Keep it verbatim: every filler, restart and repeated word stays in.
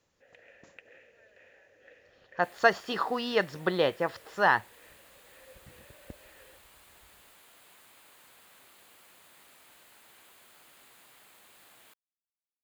Отсоси хуец, блядь, овца.